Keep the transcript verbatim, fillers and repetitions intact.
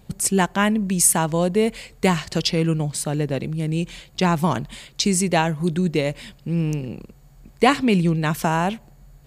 مطلقاً بی سواد ده تا چهل و نه ساله داریم، یعنی جوان. چیزی در حدود ده میلیون نفر